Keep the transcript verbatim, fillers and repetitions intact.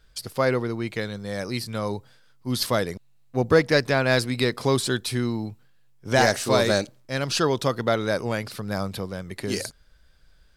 It's the fight over the weekend, and they at least know who's fighting. We'll break that down as we get closer to that the actual fight. Event. And I'm sure we'll talk about it at length from now until then because yeah.